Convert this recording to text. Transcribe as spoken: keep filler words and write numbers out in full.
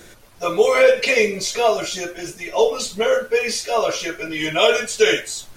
The Morehead King Scholarship is the oldest merit-based scholarship in the United States.